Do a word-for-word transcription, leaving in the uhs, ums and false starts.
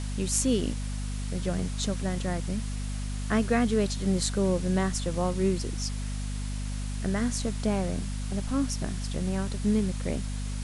"You see," rejoined Chauvelin dryly, "I graduated in the school of the master of all ruses, a master of daring, and a past master in the art of mimicry.